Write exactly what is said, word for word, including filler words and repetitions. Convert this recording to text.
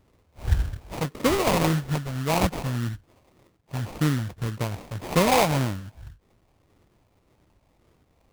Apparently have been watching my humans for about so long.